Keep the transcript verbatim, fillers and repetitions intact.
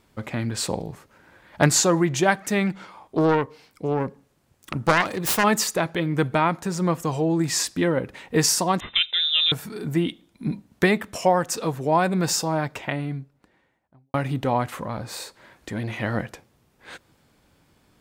came to solve. And so rejecting or or sidestepping the baptism of the Holy Spirit is sidestepping the big parts of why the Messiah came and what he died for us to inherit.